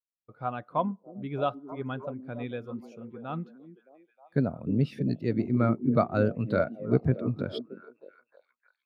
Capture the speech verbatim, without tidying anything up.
Kana Punkt com. Wie gesagt, die gemeinsamen Kanäle sonst schon genannt. Genau, und mich findet ihr wie immer überall unter Whippet unterstrich